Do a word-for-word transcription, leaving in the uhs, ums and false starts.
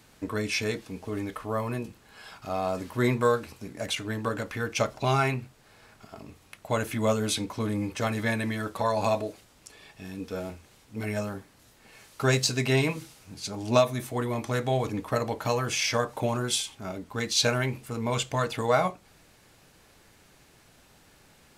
in great shape, including the Cronin, uh, the Greenberg, the extra Greenberg up here, Chuck Klein, um, quite a few others, including Johnny Vandermeer, Carl Hubble, and uh, many other greats of the game. It's a lovely forty-one play ball with incredible colors, sharp corners, uh, great centering for the most part throughout.